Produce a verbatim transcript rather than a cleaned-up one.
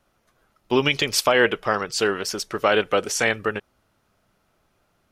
Bloomington's fire department service is provided by the San Bernardino